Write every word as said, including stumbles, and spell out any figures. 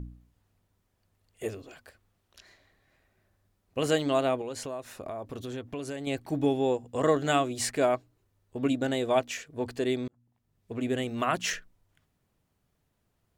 Je to tak. Plzeň Mladá Boleslav, a protože Plzeň je Kubovo rodná výska, oblíbený vač, o kterým oblíbený mač,